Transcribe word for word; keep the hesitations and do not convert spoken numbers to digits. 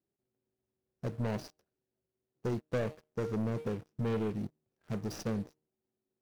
At most, they thought that another Merory had descended.